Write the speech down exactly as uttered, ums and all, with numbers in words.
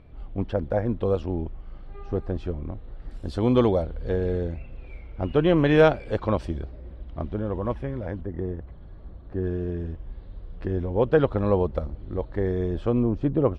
un chantaje en toda su, su extensión, ¿no? En segundo lugar, eh, Antonio en Mérida es conocido. Antonio lo conocen, la gente que, que, que lo vota y los que no lo votan, los que son de un sitio y los que